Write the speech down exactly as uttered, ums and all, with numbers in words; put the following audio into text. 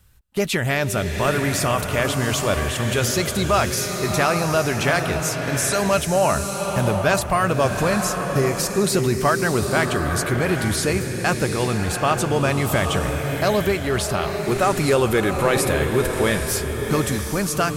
Get your hands on buttery soft cashmere sweaters from just sixty bucks, Italian leather jackets, and so much more. And the best part about Quince, they exclusively partner with factories committed to safe, ethical, and responsible manufacturing. Elevate your style without the elevated price tag with Quince. Go to quince dot